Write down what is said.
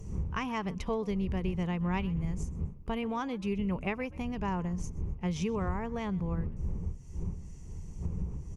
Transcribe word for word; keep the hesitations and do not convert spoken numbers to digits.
I haven't told anybody that I'm writing this, but I wanted you to know everything about us, as you are our landlord.